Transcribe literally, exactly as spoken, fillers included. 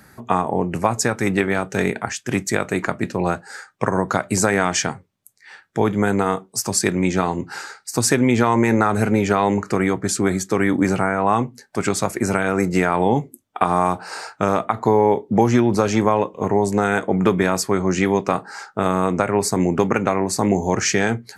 a o dvadsiatej deviatej až tridsiatej kapitole proroka Izajáša. Poďme na stosiedmy žalm. stosiedmy žalm je nádherný žalm, ktorý opisuje históriu Izraela, to, čo sa v Izraeli dialo a ako Boží ľud zažíval rôzne obdobia svojho života. Darilo sa mu dobre, darilo sa mu horšie